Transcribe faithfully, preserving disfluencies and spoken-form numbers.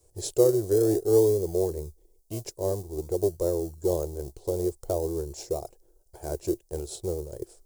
They started very early in the morning, each armed with a double-barreled gun and plenty of powder and shot, a hatchet and a snow knife.